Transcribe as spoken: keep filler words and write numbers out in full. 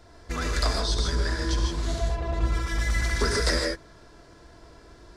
might also imagine with